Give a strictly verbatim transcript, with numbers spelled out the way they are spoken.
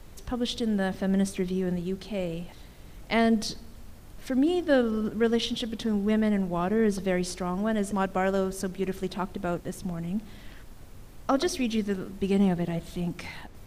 It's published in the Feminist Review in the U K. And for me, the relationship between women and water is a very strong one, as Maud Barlow so beautifully talked about this morning. I'll just read you the beginning of it, I think.